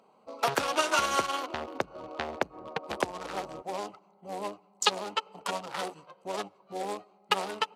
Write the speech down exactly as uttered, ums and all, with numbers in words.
I'm coming out. I'm gonna have it one more time. I'm gonna have it one more night.